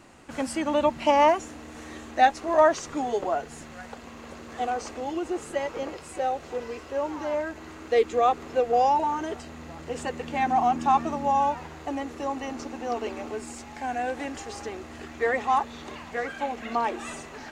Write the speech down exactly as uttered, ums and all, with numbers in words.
You can see the little path. That's where our school was. And our school was a set in itself. When we filmed there, they dropped the wall on it. They set the camera on top of the wall and then filmed into the building. It was kind of interesting. Very hot, very full of mice.